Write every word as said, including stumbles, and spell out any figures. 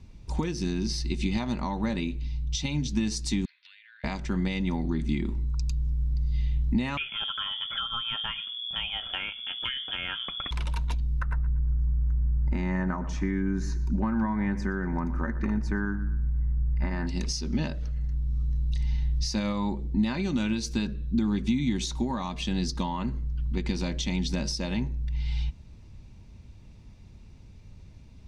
Quizzes, if you haven't already, change this to after manual review. Now, and I'll choose one wrong answer and one correct answer and hit submit. So now you'll notice that the review your score option is gone because I've changed that setting.